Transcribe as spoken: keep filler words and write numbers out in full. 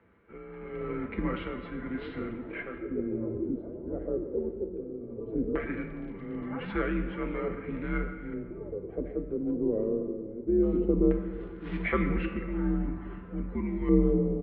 كما أشار السيد رئيس الاتحاد سعيد إن شاء الله إلى حل حد الموضوع هذا إن شاء الله يتحل المشكل ونكونوا